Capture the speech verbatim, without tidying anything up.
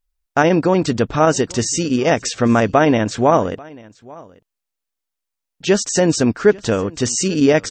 I am going to deposit to C E X from my Binance wallet. Just send some crypto to C E X.